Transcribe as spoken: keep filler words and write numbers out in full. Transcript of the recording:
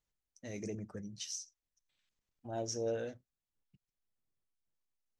É, Grêmio e Corinthians. Mas, uh,